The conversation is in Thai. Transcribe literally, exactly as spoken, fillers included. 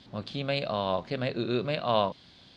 อ๋อขี้ไม่ออกใช่ไหมอือๆไม่ออก